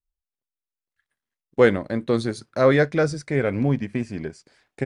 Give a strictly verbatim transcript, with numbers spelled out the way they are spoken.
Bueno, entonces había clases que eran muy difíciles, que